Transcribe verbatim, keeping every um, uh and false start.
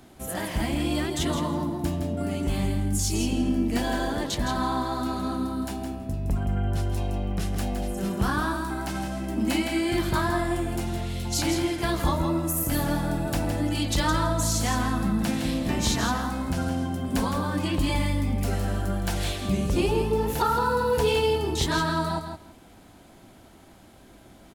在黑暗中为年轻歌唱，走吧，女孩，只看红色的照相，带上我的恋歌，乐音放吟唱。